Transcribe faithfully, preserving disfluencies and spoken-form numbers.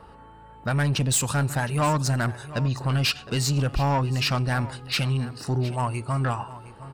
و من که به سخن فریاد زنم و بیکنش به زیر پای نشاندم چنین فرومایگان را.